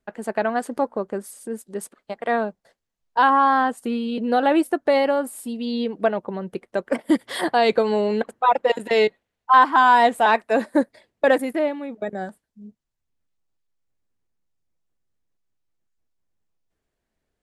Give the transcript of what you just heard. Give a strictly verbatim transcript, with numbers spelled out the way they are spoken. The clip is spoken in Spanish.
la que sacaron hace poco, que es, es de España, creo. Ah, sí, no la he visto, pero sí vi, bueno, como en TikTok, hay como unas partes de, ajá, exacto, pero sí se ve muy buena.